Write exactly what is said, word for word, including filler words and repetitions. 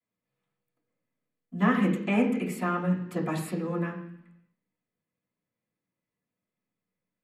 Na het eindexamen te Barcelona